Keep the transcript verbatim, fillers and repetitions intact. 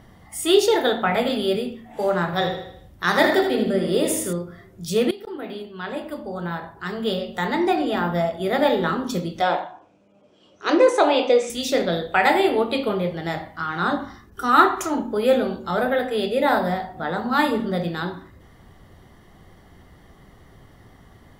சீஷர்கள் படகில் ஏறி போனார்கள். அதற்கு பின்பு இயேசு ஜெபிக்கும்படி மலைக்கு போனார். அங்கே தன்னந்தனியாக இரவெல்லாம் ஜெபித்தார். அந்த சமயத்தில் சீஷர்கள் படகை ஓட்டிக் கொண்டிருந்தனர். ஆனால் காற்றும் புயலும் அவர்களுக்கு எதிராக பலமாய் இருந்ததினால்